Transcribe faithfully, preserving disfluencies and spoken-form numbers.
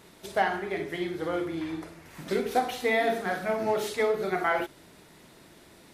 Family and dreams of O B E, who looks upstairs and has no more skills than a mouse.